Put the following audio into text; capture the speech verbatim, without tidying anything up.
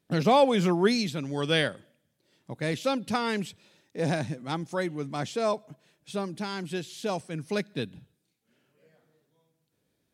There's always a reason we're there. Okay, sometimes, uh, I'm afraid with myself, sometimes it's self-inflicted.